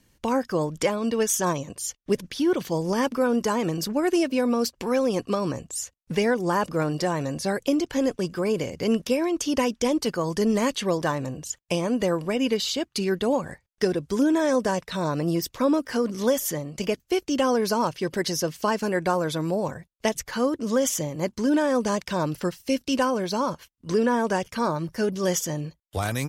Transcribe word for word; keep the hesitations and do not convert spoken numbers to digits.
Sparkle down to a science with beautiful lab-grown diamonds worthy of your most brilliant moments. Their lab-grown diamonds are independently graded and guaranteed identical to natural diamonds, and they're ready to ship to your door. Go to Blue Nile dot com and use promo code LISTEN to get fifty dollars off your purchase of five hundred dollars or more. That's code LISTEN at Blue Nile dot com for fifty dollars off. Blue Nile dot com, code LISTEN. Planning